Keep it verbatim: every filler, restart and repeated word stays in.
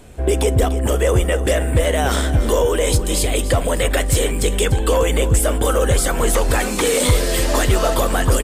Pick it up, no be win a bembera. Go lesh tisha ikamoneka change. Keep going, example lesha mwezo kanje. Kwa diwa kwa mano